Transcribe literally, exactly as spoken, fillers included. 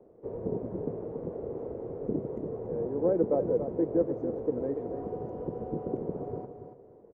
Yeah, you're right about that big difference in discrimination.